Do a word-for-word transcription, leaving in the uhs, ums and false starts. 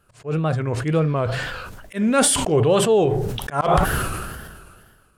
φως μας είναι ο φίλος μας. Ένα σκοτώσω κάπου.